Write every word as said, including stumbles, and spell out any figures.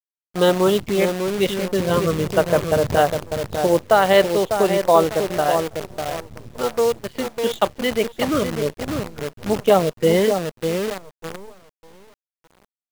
Memory creation इंतजाम हमेशा करता रहता है, सोता है तो उसको रिकॉल करता है। तो जैसे जो सपने देखते हैं ना हम लोग, वो क्या होते हैं,